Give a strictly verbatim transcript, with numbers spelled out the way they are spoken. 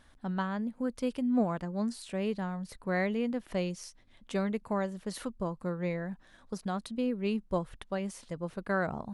a man who had taken more than one straight arm squarely in the face during the course of his football career was not to be rebuffed by a slip of a girl.